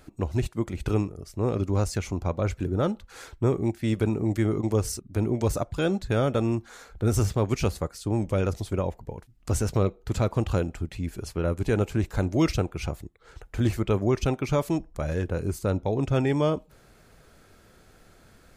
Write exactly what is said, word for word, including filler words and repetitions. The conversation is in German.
noch nicht wirklich drin ist, ne? Also du hast ja schon ein paar Beispiele genannt, ne? Irgendwie, wenn irgendwie irgendwas, wenn irgendwas abbrennt, ja, dann, dann ist das mal Wirtschaftswachstum, weil das muss wieder aufgebaut werden. Was erstmal total kontraintuitiv ist, weil da wird ja natürlich kein Wohlstand geschaffen. Natürlich wird da Wohlstand geschaffen, weil da ist da ein Bauunternehmer,